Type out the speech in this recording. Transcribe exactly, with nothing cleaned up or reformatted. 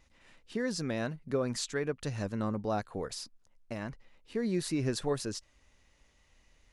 Here is a man going straight up to heaven on a black horse, and here you see his horses.